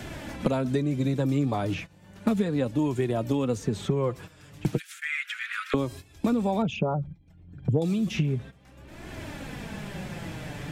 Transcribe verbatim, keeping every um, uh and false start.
para denegrir a minha imagem. A vereador, vereador, assessor, de prefeito, vereador, mas não vão achar, vão mentir.